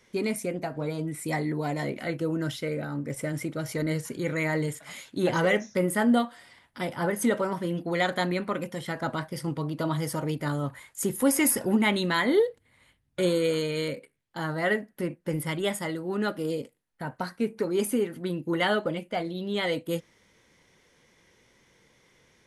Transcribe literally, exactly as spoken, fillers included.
tiene cierta coherencia el lugar al, al que uno llega, aunque sean situaciones irreales. Y a Así ver, es. pensando, a, a ver si lo podemos vincular también, porque esto ya capaz que es un poquito más desorbitado. Si fueses un animal, eh, a ver, ¿te pensarías alguno que capaz que estuviese vinculado con esta línea de que